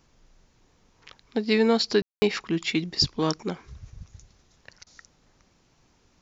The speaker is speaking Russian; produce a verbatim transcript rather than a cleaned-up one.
на девяносто дней включить бесплатно